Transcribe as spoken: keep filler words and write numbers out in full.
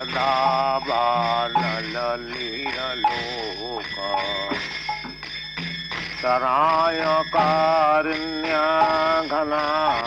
दाबानलीलोक सराय कारण्य घना